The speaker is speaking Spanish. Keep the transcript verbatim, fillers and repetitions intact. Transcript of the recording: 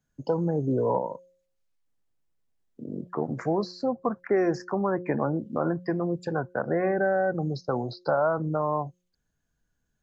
medio confuso porque es como de que no, no le entiendo mucho la carrera, no me está gustando.